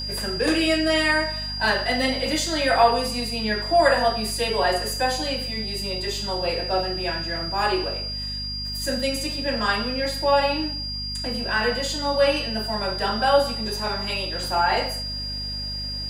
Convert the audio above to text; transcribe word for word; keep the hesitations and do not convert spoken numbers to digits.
Get some booty in there. Um, and then additionally, you're always using your core to help you stabilize, especially if you're using additional weight above and beyond your own body weight. Some things to keep in mind when you're squatting: if you add additional weight in the form of dumbbells, you can just have them hang at your sides.